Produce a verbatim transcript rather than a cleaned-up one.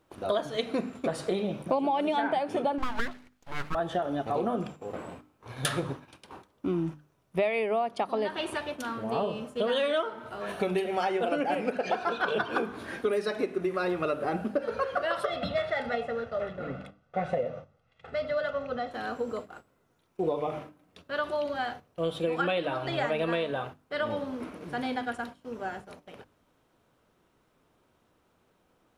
Kelas E. Kelas E nih. Oh, mau ini antioksidan mana? Mansya-nya kau non. Hmm. Very raw chocolate. Kung nakisakit ma'am di sila. Kung no? Kung di maayo maladaan. Kung nakisakit, kung di maayo maladaan. Pero actually, di na siya advisable ka ulo. Kasa yan? Medyo wala pang muna siya hugaw pa. Hugaw pa? Pero kung... Uh, oh, sige, gamay lang. May gamay lang. Pero kung sanay na ka sa sugar, so okay lang.